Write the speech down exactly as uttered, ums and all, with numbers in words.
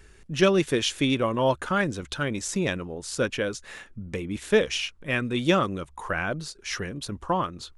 Jellyfish feed on all kinds of tiny sea animals such as baby fish and the young of crabs, shrimps, and prawns.